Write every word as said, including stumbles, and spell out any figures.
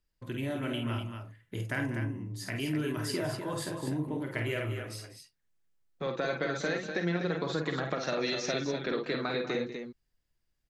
oportunidad a lo animado. Están saliendo demasiadas cosas con muy poca calidad, me parece. Total, pero sabes también otra cosa que me ha pasado y es algo creo que más latente